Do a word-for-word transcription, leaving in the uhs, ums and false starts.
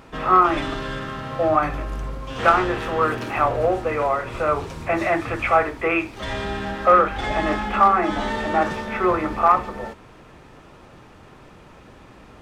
time on dinosaurs and how old they are, so and, and to try to date Earth and its time, and that's truly impossible.